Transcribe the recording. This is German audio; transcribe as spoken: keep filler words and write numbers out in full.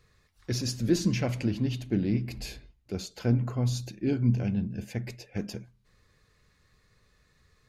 Es ist wissenschaftlich nicht belegt, dass Trennkost irgendeinen Effekt hätte.